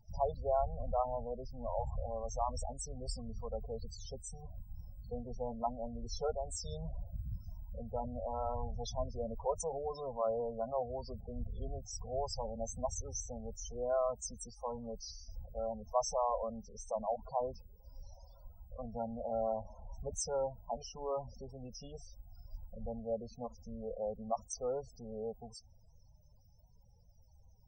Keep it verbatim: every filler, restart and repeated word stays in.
kalt werden und daher werde ich mir auch äh, was Warmes anziehen müssen, um mich vor der Kälte zu schützen. Ich denke, ich werde ein langärmeliges Shirt anziehen und dann äh, wahrscheinlich eher eine kurze Hose, weil lange Hose bringt eh nichts groß, weil wenn das nass ist, dann wird es schwer, zieht sich voll mit, äh, mit Wasser und ist dann auch kalt. Und dann äh, Mütze, Handschuhe definitiv. Und dann werde ich noch die, äh, die Macht zwölf, die